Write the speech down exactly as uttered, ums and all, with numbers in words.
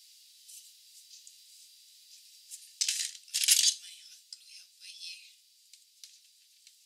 My hot glue helper here.